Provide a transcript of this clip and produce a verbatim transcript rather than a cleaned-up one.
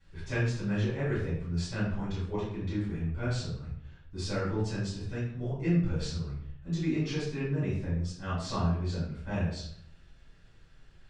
If it tends to measure everything from the standpoint of what it can do for him personally, the cerebral tends to think more impersonally and to be interested in many things outside of his own affairs.